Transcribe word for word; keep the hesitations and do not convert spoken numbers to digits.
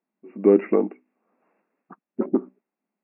Bist du Deutschland?